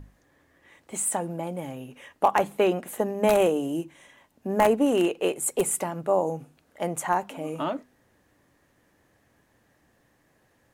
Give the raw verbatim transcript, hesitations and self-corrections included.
There's so many, but I think for me, maybe it's Istanbul in Turkey. Oh.